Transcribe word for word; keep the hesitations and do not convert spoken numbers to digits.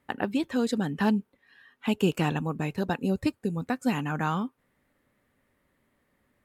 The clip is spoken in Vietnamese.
bạn đã viết thơ cho bản thân, hay kể cả là một bài thơ bạn yêu thích từ một tác giả nào đó.